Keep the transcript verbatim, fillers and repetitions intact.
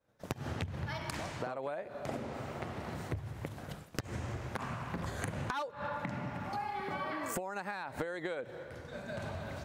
That away. Out. Four and a half. Very good.